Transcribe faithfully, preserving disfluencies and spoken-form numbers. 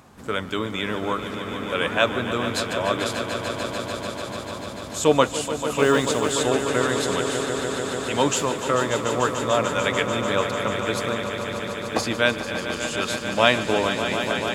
that I'm doing the inner work that I have been doing since August. So much clearing, so much soul clearing, so much emotional clearing I've been working on, and then I get an email to come to this thing, this event, and it's just mind-blowing.